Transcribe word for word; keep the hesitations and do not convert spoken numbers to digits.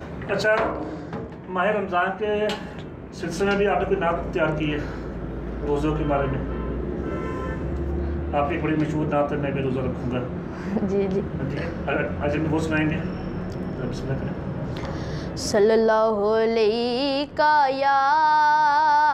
अच्छा, माह रमज़ान के सिलसिले में भी आपने कोई नात तैयार की है रोज़ों के बारे में? आप एक बड़ी मशहूर नात मैं भी रोज़ा रखूँगा। जी जी आज हम वो सुनाएंगे, बिस्मिल्लाह करें। सल्लल्लाहु अलैहि या